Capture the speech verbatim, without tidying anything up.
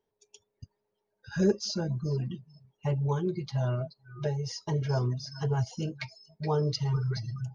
Hurts So Good had one guitar, bass and drums and I think one tambourine.